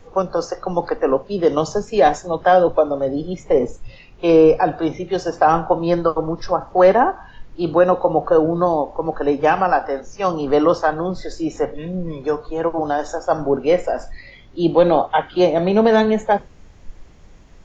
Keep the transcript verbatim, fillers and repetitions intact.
entonces como que te lo pide. No sé si has notado cuando me dijiste que al principio se estaban comiendo mucho afuera y bueno, como que uno como que le llama la atención y ve los anuncios y dice, mmm, yo quiero una de esas hamburguesas. Y bueno, aquí a mí no me dan estas